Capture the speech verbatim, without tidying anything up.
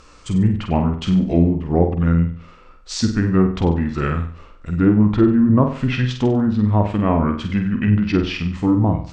to meet one or two old rockmen sipping their toddy there, and they will tell you enough fishing stories in half an hour to give you indigestion for a month.